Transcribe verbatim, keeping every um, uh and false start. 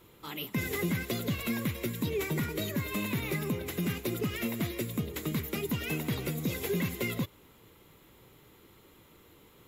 Money.